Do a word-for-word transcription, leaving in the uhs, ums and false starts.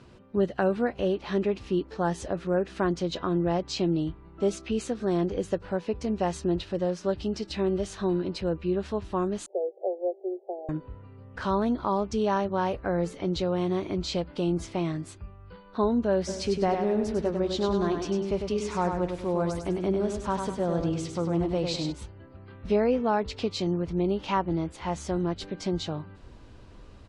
With over eight hundred feet plus of road frontage on Red Chimney, this piece of land is the perfect investment for those looking to turn this home into a beautiful farm estate or working farm. Calling all DIYers and Joanna and Chip Gaines fans. Home boasts two bedrooms with original nineteen fifties hardwood floors and endless possibilities for renovations. Very large kitchen with many cabinets has so much potential.